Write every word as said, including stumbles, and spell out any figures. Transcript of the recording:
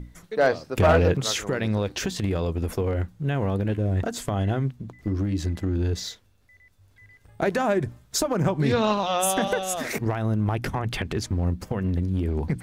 Good Guys, the Got it. Spreading electricity all over the floor. Now we're all gonna die. That's fine. I'm breezing through this. I died! Someone help me! Yeah. Rylan, my content is more important than you.